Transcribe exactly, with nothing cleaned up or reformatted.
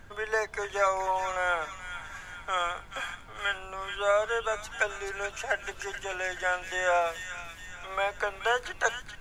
भी लेके जाओ मैनू सारे बस कल्ली नूं छड्ड के चले जांदे आ मैं कंधा च